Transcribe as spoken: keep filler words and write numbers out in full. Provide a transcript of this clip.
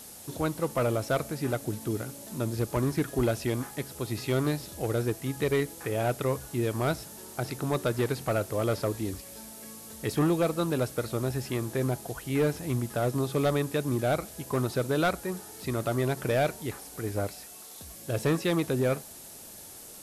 Encuentro para las artes y la cultura, donde se pone en circulación exposiciones, obras de títere, teatro y demás, así como talleres para todas las audiencias. Es un lugar donde las personas se sienten acogidas e invitadas no solamente a admirar y conocer del arte, sino también a crear y expresarse. La esencia de mi taller